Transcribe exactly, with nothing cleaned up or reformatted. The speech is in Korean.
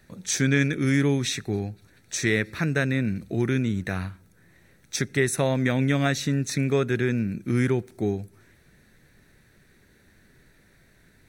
주는 의로우시고 주의 판단은 옳으니이다. 주께서 명령하신 증거들은 의롭고